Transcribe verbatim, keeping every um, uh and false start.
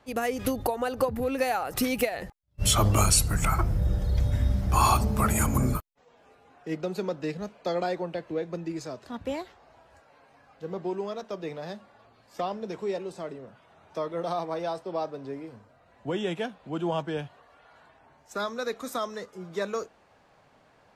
भाई तू कोमल को भूल गया, ठीक है? शाबाश बेटा, बहुत बढ़िया मुन्ना। एकदम से मत देखना, तगड़ा आई कांटेक्ट हुआ एक बंदी के साथ। कहाँ पे है? जब मैं बोलूंगा ना तब देखना है। सामने देखो येलो साड़ी में, तगड़ा भाई, आज तो बात बन जाएगी। वही है क्या वो जो वहाँ पे है? सामने देखो, सामने येलो।